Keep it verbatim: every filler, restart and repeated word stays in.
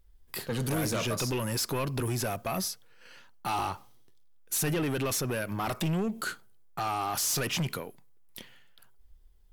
Takže druhý zápas. Že to bolo neskôr, druhý zápas. A sedeli vedľa sebe Martinuk a Svečníkov.